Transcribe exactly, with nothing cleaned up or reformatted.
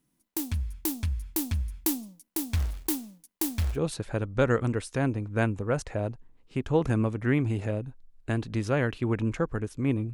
Joseph had a better understanding than the rest had. He told him of a dream he had, and desired he would interpret its meaning.